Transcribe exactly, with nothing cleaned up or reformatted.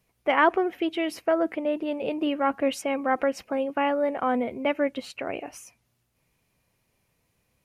The album features fellow Canadian indie rocker Sam Roberts playing violin on "Never Destroy Us".